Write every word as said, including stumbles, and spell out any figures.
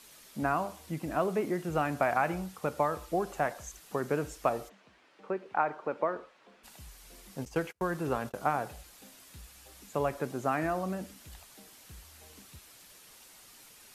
Now, you can elevate your design by adding clip art or text for a bit of spice. Click Add Clip Art and search for a design to add. Select the design element